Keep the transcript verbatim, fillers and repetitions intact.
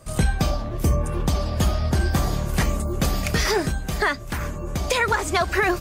Huh. There was no proof.